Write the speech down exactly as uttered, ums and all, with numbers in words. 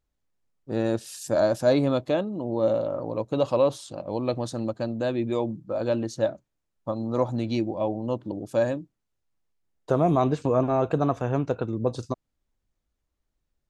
آه، في في اي مكان و- ولو كده خلاص اقول لك مثلا المكان ده بيبيعه باقل سعر، فنروح نجيبه او نطلبه، فاهم؟ تمام، ما عنديش م... انا كده انا فهمتك البادجت